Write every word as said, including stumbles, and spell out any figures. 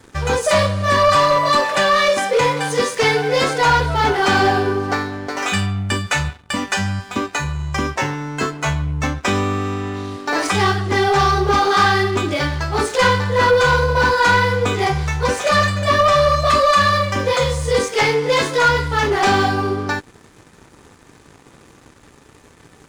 We zingen allemaal kruiswinterskind start van hoop. Ons klapt nou allemaal handen, ons klapt nou allemaal handen, ons klapt nou allemaal handen, zuskind start van hoop.